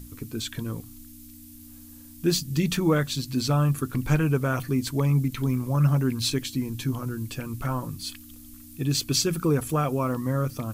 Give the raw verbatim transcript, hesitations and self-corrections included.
Look at this canoe. This D two X is designed for competitive athletes weighing between one hundred sixty and two hundred ten pounds. It is specifically a flatwater marathon